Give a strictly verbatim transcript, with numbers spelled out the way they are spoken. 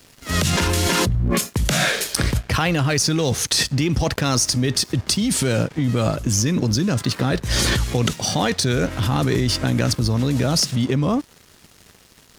Keine heiße Luft, dem Podcast mit Tiefe über Sinn und Sinnhaftigkeit. Und heute habe ich einen ganz besonderen Gast, wie immer.